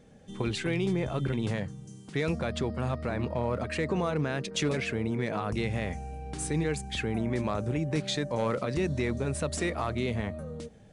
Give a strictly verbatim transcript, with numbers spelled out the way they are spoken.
Full श्रेणी में अग्रणी है। प्रियंका चोपड़ा प्राइम और अक्षय कुमार मैच्योर श्रेणी में आगे हैं। सीनियर्स श्रेणी में माधुरी दीक्षित और अजय देवगन सबसे आगे हैं।